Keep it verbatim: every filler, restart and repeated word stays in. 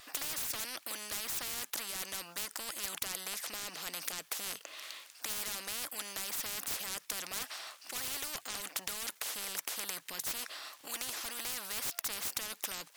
सन् उन्नाइस सय त्रियानब्बेको एउटा लेखमा भनेका थिए। तेह्र मे उन्नाइस सय छ्यात्तरमा पहिलो आउटडोर खेल खेलेपछि उनीहरूले वेस्टचेस्टर क्लबको